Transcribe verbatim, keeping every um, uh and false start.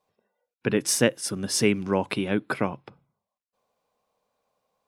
but it sits on the same rocky outcrop.